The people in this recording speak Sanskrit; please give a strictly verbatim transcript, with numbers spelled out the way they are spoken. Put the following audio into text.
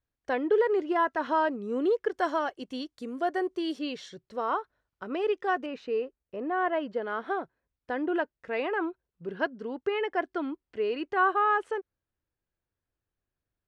तण्डुलनिर्यातः न्यूनीकृतः इति किंवदन्तीः श्रुत्वा अमेरिकादेशे एन् आर् ऐ जनाः तण्डुलक्रयणं बृहद्रूपेण कर्तुं प्रेरिताः आसन्।